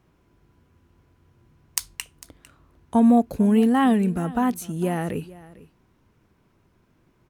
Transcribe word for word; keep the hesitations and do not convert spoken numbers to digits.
Ọmọkùnrin láàrin bàbá àti ìyá rẹ̀.